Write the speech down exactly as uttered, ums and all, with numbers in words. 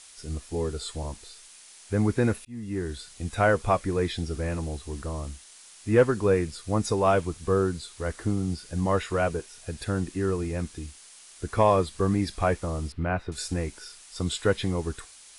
in the Florida swamps. Then within a few years, entire populations of animals were gone. The Everglades, once alive with birds, raccoons, and marsh rabbits, had turned eerily empty. The cause, Burmese pythons, massive snakes, some stretching over